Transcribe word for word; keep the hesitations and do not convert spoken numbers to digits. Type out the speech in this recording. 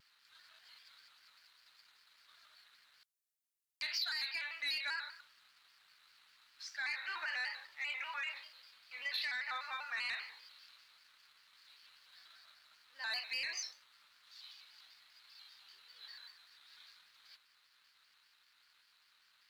Next I can make a sky blue color and do it in the shirt of a man like this.